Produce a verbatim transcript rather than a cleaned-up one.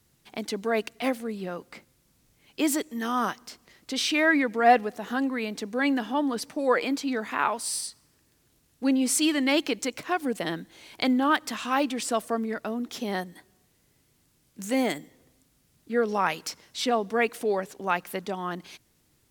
and to break every yoke? Is it not to share your bread with the hungry and to bring the homeless poor into your house? When you see the naked, to cover them and not to hide yourself from your own kin? Then your light shall break forth like the dawn,